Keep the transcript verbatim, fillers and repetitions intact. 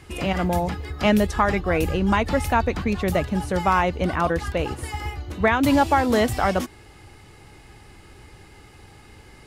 animal, and the tardigrade, a microscopic creature that can survive in outer space. Rounding up our list are the